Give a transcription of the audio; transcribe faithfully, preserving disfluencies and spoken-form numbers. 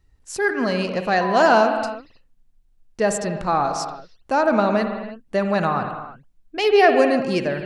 Certainly, if I loved... Destin paused, thought a moment, then went on. Maybe I wouldn't either.